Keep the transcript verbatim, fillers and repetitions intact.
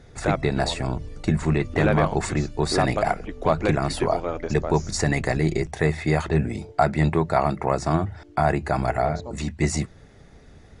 Afrique des Nations qu'il voulait tellement offrir au Sénégal. Quoi qu'il en soit, le peuple sénégalais est très fier de lui. À bientôt quarante-trois ans, Henri Camara vit paisible.